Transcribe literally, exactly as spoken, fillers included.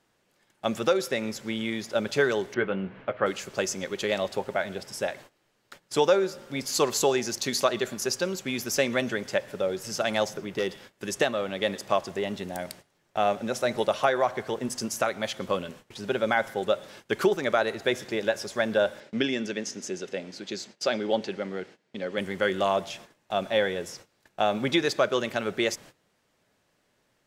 Um, for those things, we used a material-driven approach for placing it, which again I'll talk about in just a sec. So although we sort of saw these as two slightly different systems, we used the same rendering tech for those. This is something else that we did for this demo, and again, it's part of the engine now. Um, and that's something called a hierarchical instant static mesh component, which is a bit of a mouthful, but the cool thing about it is basically it lets us render millions of instances of things, which is something we wanted when we were you know, rendering very large um, areas. Um, we do this by building kind of a B S